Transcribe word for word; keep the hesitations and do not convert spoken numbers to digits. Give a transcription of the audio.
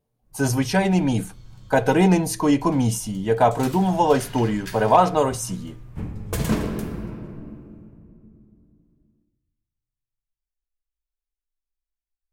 Це звичайний міф Катерининської комісії, яка придумувала історію переважно Росії.